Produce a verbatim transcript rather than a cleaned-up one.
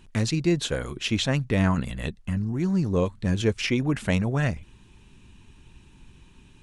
As he did so, she sank down in it and really looked as if she would faint away.